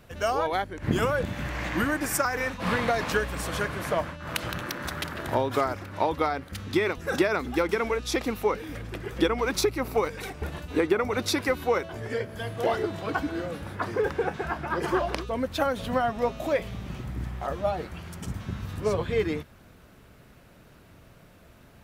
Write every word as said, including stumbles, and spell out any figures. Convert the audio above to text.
Dog, what happened? You know what? We were deciding to bring back jerky, so check this out. Oh God, oh God. Get him, get him. Yo, get him with a chicken foot. Get him with a chicken foot. Yeah, get him with a chicken foot. So I'm gonna challenge Duran real quick. All right. So hit it.